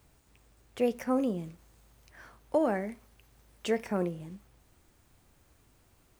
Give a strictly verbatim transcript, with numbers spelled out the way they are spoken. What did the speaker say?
draconian, or draconian.